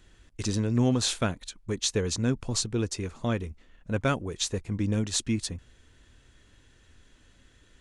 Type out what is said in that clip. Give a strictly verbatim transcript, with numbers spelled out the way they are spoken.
It is an enormous fact which there is no possibility of hiding and about which there can be no disputing.